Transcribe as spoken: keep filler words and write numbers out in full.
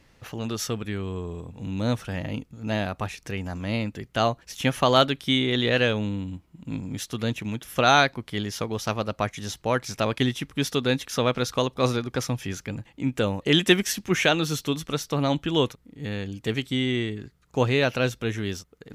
Falando sobre o, o Manfred, né, a parte de treinamento e tal, você tinha falado que ele era um, um estudante muito fraco, que ele só gostava da parte de esportes e tal, aquele típico estudante que só vai pra escola por causa da educação física, né? Então, ele teve que se puxar nos estudos para se tornar um piloto. Ele teve que correr atrás do prejuízo.